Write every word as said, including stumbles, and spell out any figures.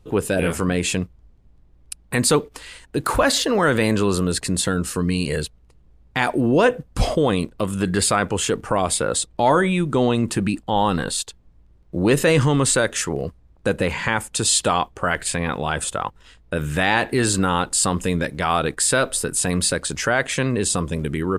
with that yeah. information. And so the question where evangelism is concerned for me is, at what point of the discipleship process are you going to be honest with a homosexual that they have to stop practicing that lifestyle? That that is not something that God accepts, that same-sex attraction is something to be re-